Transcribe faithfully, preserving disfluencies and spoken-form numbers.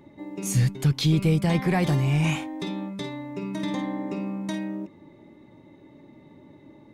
ずっと聞いていたいくらいだね。